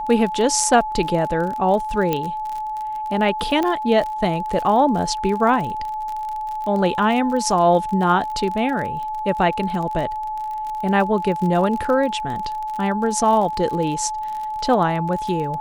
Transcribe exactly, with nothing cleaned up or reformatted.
We have just supped together, all three, and I cannot yet think that all must be right. Only I am resolved not to marry, if I can help it, and I will give no encouragement, I am resolved at least, till I am with you.